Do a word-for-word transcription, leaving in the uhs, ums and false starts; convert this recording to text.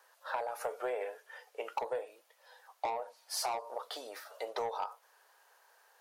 Khalifa Breyer in Kuwait, or South Waqif in Doha.